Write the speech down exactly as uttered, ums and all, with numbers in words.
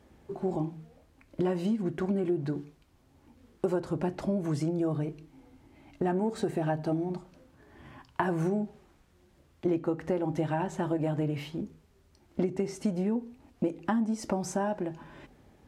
Courant, la vie vous tournait le dos. Votre patron vous ignorait. L'amour se faire attendre. À vous, les cocktails en terrasse à regarder les filles. L'été studio, mais indispensable.